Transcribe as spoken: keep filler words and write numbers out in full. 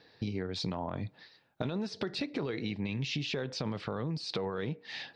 years now. And on this particular evening, she shared some of her own story.